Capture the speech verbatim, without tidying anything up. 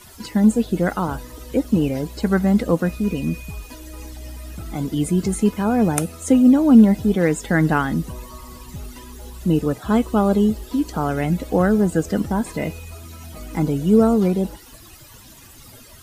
turns the heater off, if needed, to prevent overheating. An easy-to-see power light so you know when your heater is turned on. Made with high-quality, heat-tolerant, or resistant plastic, and a U L rated